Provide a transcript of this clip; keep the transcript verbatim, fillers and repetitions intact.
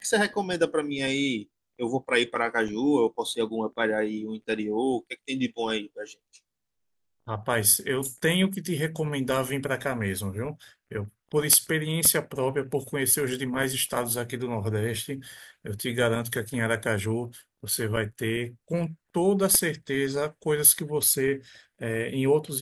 que você recomenda para mim aí? Eu vou para ir para Aracaju, eu posso ir alguma para aí o interior? O que é que tem de bom aí pra gente? Rapaz, eu tenho que te recomendar vir para cá mesmo, viu? Eu, por experiência própria, por conhecer os demais estados aqui do Nordeste, eu te garanto que aqui em Aracaju você vai ter, com toda certeza, coisas que você, eh, em outros